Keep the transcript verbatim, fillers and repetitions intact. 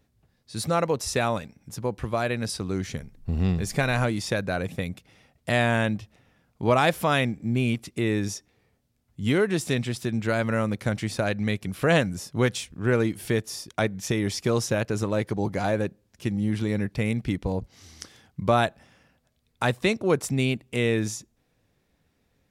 So it's not about selling. It's about providing a solution. Mm-hmm. It's kind of how you said that, I think. And what I find neat is you're just interested in driving around the countryside and making friends, which really fits, I'd say, your skill set as a likable guy that can usually entertain people. But I think what's neat is